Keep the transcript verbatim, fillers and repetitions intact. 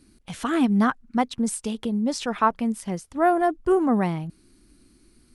If I am not much mistaken, Mister Hopkins has thrown a boomerang.